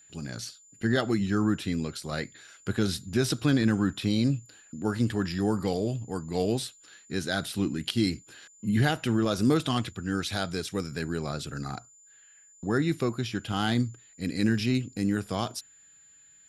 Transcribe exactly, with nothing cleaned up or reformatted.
discipline is. Figure out what your routine looks like, because discipline in a routine, working towards your goal or goals, is absolutely key. You have to realize, and most entrepreneurs have this, whether they realize it or not, where you focus your time and energy and your thoughts,